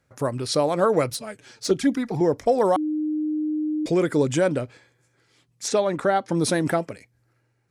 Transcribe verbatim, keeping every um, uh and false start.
from to sell on her website. So two people who are polarized political agenda selling crap from the same company.